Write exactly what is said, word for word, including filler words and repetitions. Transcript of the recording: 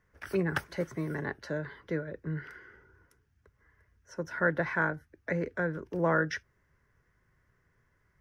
you know, it takes me a minute to do it. And so it's hard to have a, a large